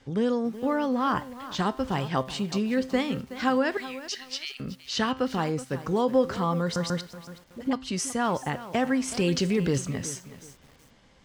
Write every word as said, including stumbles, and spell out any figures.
Little or a lot, Shopify helps you do your thing. However you're cha-ching. Shopify is the global commerce that helps you sell at every stage of your business.